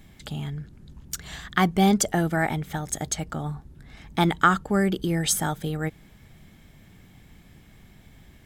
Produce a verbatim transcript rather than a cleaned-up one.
can. I bent over and felt a tickle. An awkward ear selfie. Re-